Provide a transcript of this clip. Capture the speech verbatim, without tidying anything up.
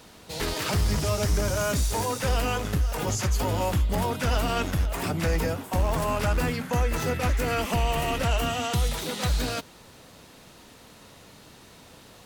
حدی داره دست بردن واسه تو مردن همه عالمه این وای چه بده حالم